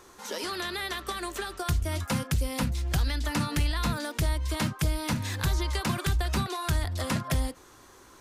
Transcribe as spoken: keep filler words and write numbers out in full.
Soy una nena con un flow que, que, que. También tengo a mi lado lo que, que, que. Así que pórtate como